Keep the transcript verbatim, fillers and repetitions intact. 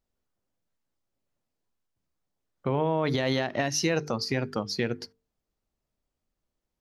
Oh, ya, ya, es cierto, cierto, cierto.